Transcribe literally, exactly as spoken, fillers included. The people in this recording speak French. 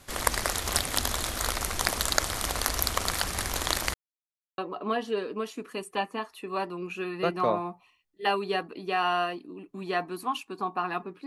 Heu, moi moi je moi je suis prestataire, tu vois? Donc je vais D'accord. dans là où il y a b il y a où où il y a besoin, je peux t'en parler un peu plus?